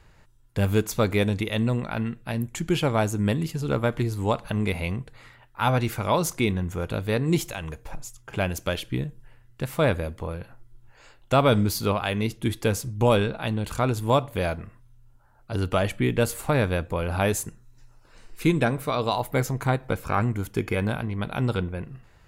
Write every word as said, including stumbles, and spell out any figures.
Da wird zwar gerne die Endung an ein typischerweise männliches oder weibliches Wort angehängt, aber die vorausgehenden Wörter werden nicht angepasst. Kleines Beispiel, der Feuerwehrboll. Dabei müsste doch eigentlich durch das Boll ein neutrales Wort werden. Also Beispiel, das Feuerwehrboll heißen. Vielen Dank für eure Aufmerksamkeit. Bei Fragen dürft ihr gerne an jemand anderen wenden.